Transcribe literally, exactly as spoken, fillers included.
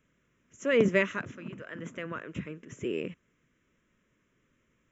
so it's very hard for you to understand what I'm trying to say